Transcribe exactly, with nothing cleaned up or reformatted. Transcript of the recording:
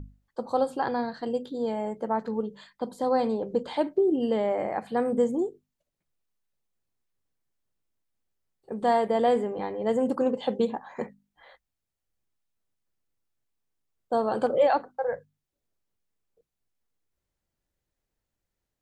طب خلاص، لا انا هخليكي آه، تبعتهولي. طب ثواني، بتحبي ال- افلام ديزني؟ ده ده لازم، يعني لازم تكوني بتحبيها. طب طب ايه اكتر؟